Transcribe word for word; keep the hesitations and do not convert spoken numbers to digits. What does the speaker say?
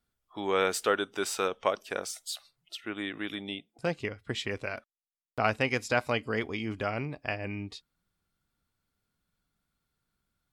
who uh, started this uh, podcast. It's, it's really, really neat. Thank you. Appreciate that. I think it's definitely great what you've done, and